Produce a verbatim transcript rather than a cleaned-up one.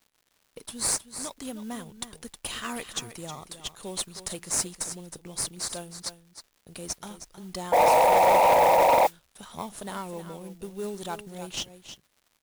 It was not the amount, but the character of the art which caused me to take a seat on one of the blossomy stones and gaze up and down for half an hour or more in bewildered admiration.